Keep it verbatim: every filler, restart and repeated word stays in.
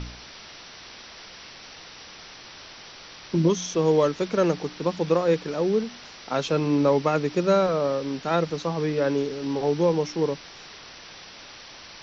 بص، هو الفكرة أنا كنت باخد رأيك الأول عشان لو بعد كده، أنت عارف يا صاحبي يعني الموضوع مشورة.